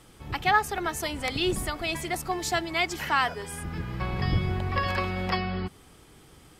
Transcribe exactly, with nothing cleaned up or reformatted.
Aquelas formações ali são conhecidas como chaminé de fadas.